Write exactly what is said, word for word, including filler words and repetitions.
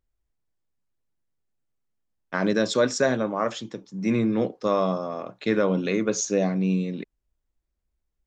يعني ده سؤال سهل، انا ما اعرفش انت بتديني النقطة كده ولا ايه، بس يعني